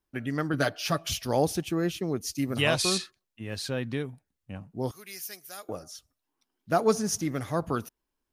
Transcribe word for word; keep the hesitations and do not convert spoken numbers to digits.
Do you remember that Chuck Stroll situation with Stephen yes. Harper? Yes, I do. Yeah. Well, who do you think that was? That wasn't Stephen Harper.